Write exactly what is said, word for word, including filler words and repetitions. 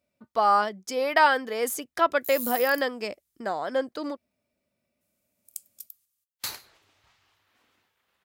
ಅಪ್ಪಾ, ಜೇಡ ಅಂದ್ರೆ ಸಿಕ್ಕಾಪಟ್ಟೆ ಭಯ ನಂಗೆ. ನಾನಂತೂ ಮು